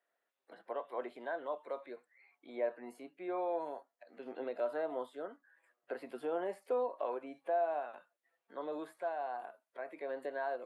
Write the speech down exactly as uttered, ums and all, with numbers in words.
pues, pro, original, ¿no? Propio. Y al principio pues, me causaba emoción, pero si te soy honesto, ahorita no me gusta prácticamente nada de lo